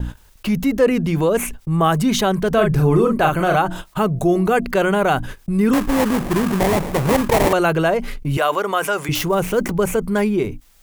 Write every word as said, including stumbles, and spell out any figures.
कितीतरी दिवस माझी शांतता ढवळून टाकणारा हा गोंगाट करणारा निरुपयोगी फ्रीज मला सहन करावा लागलाय यावर माझा विश्वासच बसत नाहीये.